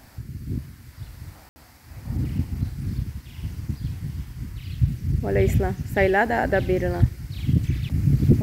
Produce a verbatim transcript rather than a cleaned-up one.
Olha isso lá, sai lá da, da beira lá.